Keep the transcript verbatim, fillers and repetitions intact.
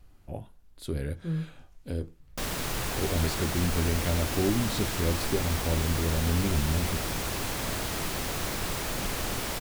Ja, så är det. Mm. Eh, och om vi ska gå in på reinkarnation så föds det antagligen dåande minnen.